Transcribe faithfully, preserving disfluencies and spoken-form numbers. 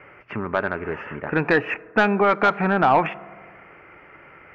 짐을 마련하기로 했습니다. 그러니까 식당과 카페는 아홉 시